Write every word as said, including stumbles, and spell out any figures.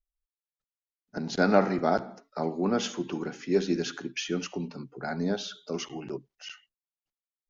Ens han arribat algunes fotografies i descripcions contemporànies dels golluts.